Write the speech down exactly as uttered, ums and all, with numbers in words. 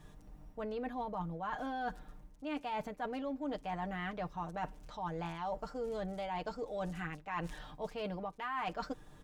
วันนี้มาโทรมาบอกหนูว่าเออเนี่ยแกฉันจะไม่ร่วมหุ้นกับแกแล้วนะเดี๋ยวขอแบบถอนแล้วก็คือเงินใดๆก็คือโอนหารกันโอเคหนูก็บอกได้ก็คือ